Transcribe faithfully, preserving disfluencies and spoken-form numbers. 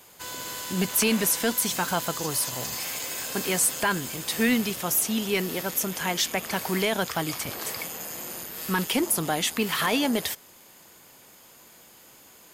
Mit zehn- bis vierzigfacher Vergrößerung. Und erst dann enthüllen die Fossilien ihre zum Teil spektakuläre Qualität. Man kennt zum Beispiel Haie mit